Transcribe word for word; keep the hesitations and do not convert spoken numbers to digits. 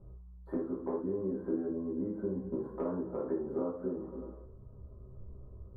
все совпадения с реальными лицами, местами, организациями.